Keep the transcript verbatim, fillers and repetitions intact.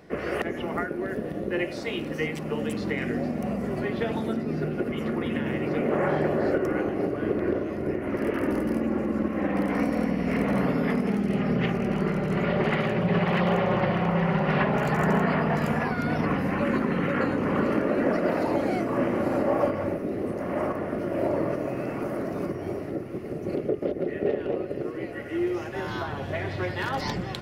Actual hardware that exceed today's building standards. Ladies and gentlemen, let's listen to the B twenty-nine as it